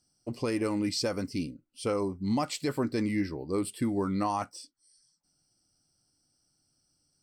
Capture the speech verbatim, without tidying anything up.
played only seventeen. So much different than usual. Those two were not